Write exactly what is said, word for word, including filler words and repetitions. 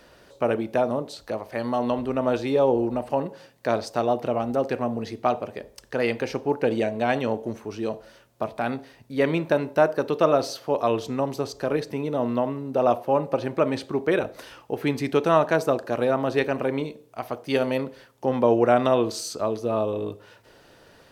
per evitar doncs, que agafem el nom d'una masia o una font que està a l'altra banda del terme municipal, perquè creiem que això portaria engany o confusió. Per tant, ja hem intentat que tots les, els noms dels carrers tinguin el nom de la font, per exemple, més propera. O fins i tot en el cas del carrer de la Masia Can Remi, efectivament, com veuran els, els del...